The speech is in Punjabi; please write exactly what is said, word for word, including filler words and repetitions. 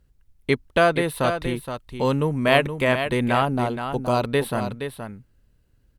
ਇਪਟਾ ਦੇ ਸਾਥੀ ਉਹਨੂੰ ਮੈਡ ਕੈਪ ਦੇ ਨਾਂ ਨਾਲ ਪੁਕਾਰਦੇ ਸਨ.